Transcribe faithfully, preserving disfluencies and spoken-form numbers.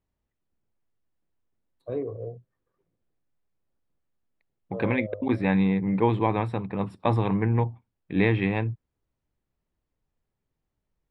ايوه ايوه. وكمان آه، اتجوز، يعني متجوز واحدة مثلا كانت أصغر منه، اللي هي جيهان.